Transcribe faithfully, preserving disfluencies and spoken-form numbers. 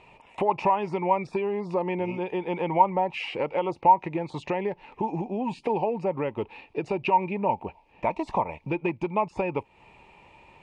Four tries in one series, I mean, in in, in one match at Ellis Park against Australia. Who, who, who still holds that record? It's a Jongi Nokwe. That is correct. They, they did not say the